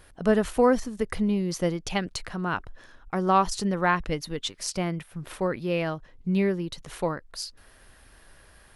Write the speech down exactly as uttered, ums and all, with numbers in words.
About a fourth of the canoes that attempt to come up are lost in the rapids which extend from Fort Yale nearly to the forks.